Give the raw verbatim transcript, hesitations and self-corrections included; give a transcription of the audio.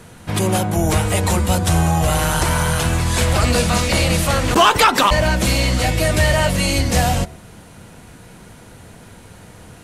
Tu la bua è colpa tua. Quando i bambini fanno oh, che meraviglia, che meraviglia.